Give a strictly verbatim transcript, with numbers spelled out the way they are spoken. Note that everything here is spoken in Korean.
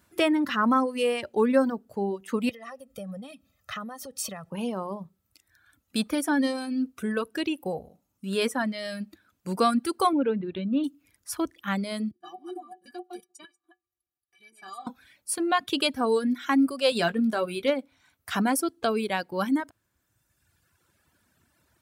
때는 가마 위에 올려놓고 조리를 하기 때문에 가마솥이라고 해요. 밑에서는 불로 끓이고 위에서는 무거운 뚜껑으로 누르니 솥 안은 너무너무 뜨겁고 있죠. 그래서 숨막히게 더운 한국의 여름 더위를 가마솥 더위라고 하나 봐요.